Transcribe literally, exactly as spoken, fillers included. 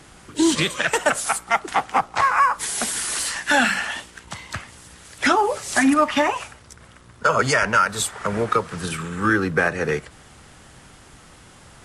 Yes. Cole, are you okay? Oh, yeah, no, I just, I woke up with this really bad headache.